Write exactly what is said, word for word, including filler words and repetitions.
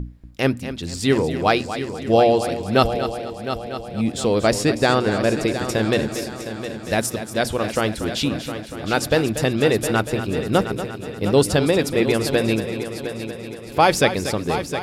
Empty, just zero, white walls, like nothing. You, so if I sit down and I meditate for ten minutes, that's the, that's what I'm trying to achieve. I'm not spending ten minutes not thinking of nothing. In those ten minutes, maybe I'm spending five seconds some days.